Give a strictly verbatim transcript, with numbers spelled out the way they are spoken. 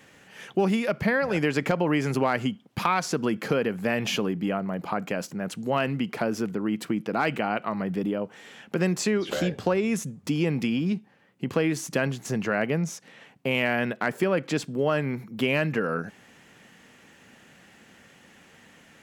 Well, he apparently there's a couple reasons why he possibly could eventually be on my podcast. And that's one, because of the retweet that I got on my video. But then two, right. he plays D and D. He plays Dungeons and Dragons. And I feel like just one gander